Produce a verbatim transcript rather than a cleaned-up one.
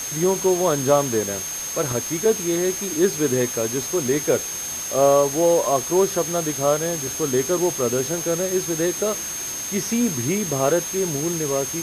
विधियों को वो अंजाम दे रहे हैं। पर हकीकत ये है कि इस विधेयक का जिसको लेकर वो आक्रोश अपना दिखा रहे हैं, जिसको लेकर वो प्रदर्शन कर रहे हैं, इस विधेयक का किसी भी भारत के मूल निवासी